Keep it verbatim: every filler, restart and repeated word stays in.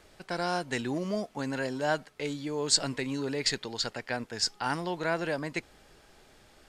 ¿Tratará del humo o en realidad ellos han tenido el éxito, los atacantes? ¿Han logrado realmente